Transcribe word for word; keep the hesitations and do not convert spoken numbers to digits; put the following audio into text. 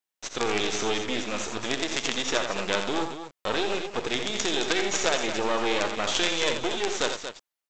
строили свой бизнес в две тысячи десятом году, рынок, потребители, да и сами деловые отношения были совсем